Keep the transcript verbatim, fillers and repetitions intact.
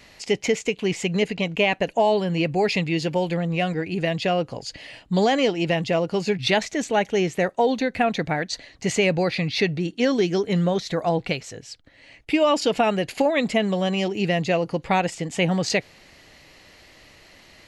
statistically significant gap at all in the abortion views of older and younger evangelicals. Millennial evangelicals are just as likely as their older counterparts to say abortion should be illegal in most or all cases. Pew also found that four in ten millennial evangelical Protestants say homosexuality